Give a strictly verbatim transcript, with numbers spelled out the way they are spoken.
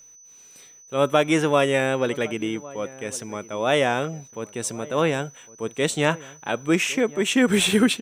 Selamat pagi semuanya, balik lagi di podcast Semata Wayang. Podcast Semata Wayang, podcastnya abis abis abis abis.